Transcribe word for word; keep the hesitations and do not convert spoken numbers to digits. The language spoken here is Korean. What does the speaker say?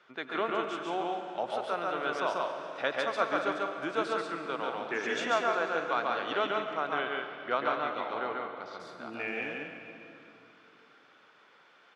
근데 그런 조치도 없었다는 점에서 대처가 늦었, 늦었을 뿐더러 쉬쉬하고자 했던 거 아니냐, 이런 비판을 면하기가 어려울 것 같습니다. 네.